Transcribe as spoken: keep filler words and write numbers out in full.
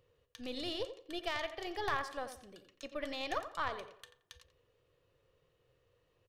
Milli, నీ character ఇంకా లాస్ట్లో వస్తుంది. ఇప్పుడు నేను ఆలివ్.